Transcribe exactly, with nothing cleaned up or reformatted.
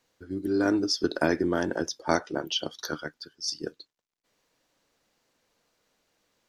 Hügellandes wird allgemein als Parklandschaft charakterisiert.